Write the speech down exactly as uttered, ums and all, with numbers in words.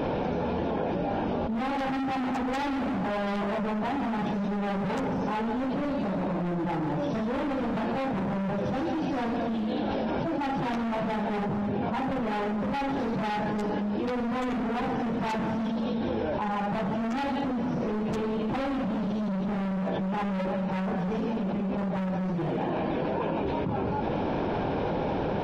Now teman-teman sekalian, rekan-rekan mahasiswa saya itu teman-teman sebelum menempatkan berbagai situasi semacam melakukan material transformasi ilmu transformasi bagaimana televisi dan melalui